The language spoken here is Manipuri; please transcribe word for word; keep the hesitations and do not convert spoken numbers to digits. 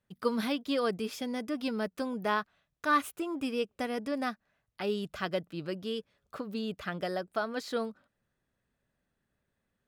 ꯀꯨꯝꯍꯩꯒꯤ ꯑꯣꯗꯤꯁꯟ ꯑꯗꯨꯒꯤ ꯃꯇꯨꯡꯗ ꯀꯥꯁꯇꯤꯡ ꯗꯤꯔꯦꯛꯇꯔ ꯑꯗꯨꯅ ꯑꯩ ꯊꯥꯒꯠꯄꯤꯕꯒꯤ ꯈꯨꯕꯤ ꯊꯥꯡꯒꯠꯂꯛꯄ ꯑꯃꯁꯨꯡ